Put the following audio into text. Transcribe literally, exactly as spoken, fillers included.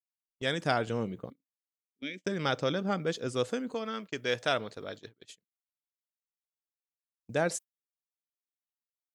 یعنی ترجمه میکنم و این سری مطالب هم بهش اضافه میکنم که بهتر متوجه بشیم. در